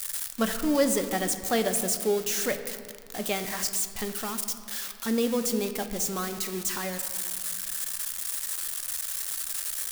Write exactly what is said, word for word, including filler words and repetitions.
"But who is it that has played us this fool trick?" again asks Pencroft, unable to make up his mind to retire.